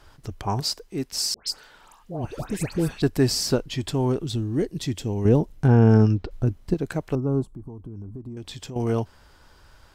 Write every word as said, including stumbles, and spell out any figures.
the past. It's well, I think I did this uh, tutorial. It was a written tutorial, and I did a couple of those before doing a video tutorial.